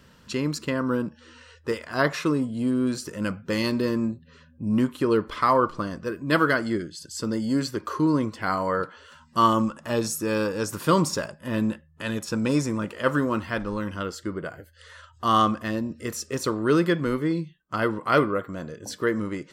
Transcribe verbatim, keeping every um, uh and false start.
James Cameron, they actually used an abandoned nuclear power plant that never got used. So they used the cooling tower um, as the as the film set, and and it's amazing. Like everyone had to learn how to scuba dive, um, and it's it's a really good movie. I I would recommend it. It's a great movie.